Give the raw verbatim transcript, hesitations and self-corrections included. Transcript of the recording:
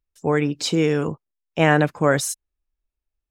forty-two. And of course,